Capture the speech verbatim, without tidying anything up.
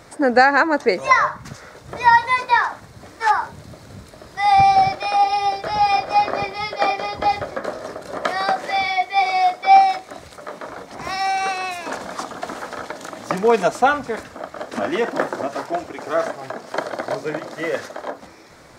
Да, а, Матвей? Да. Да, да, да. Да. Зимой на санках, а летом на таком прекрасном грузовике.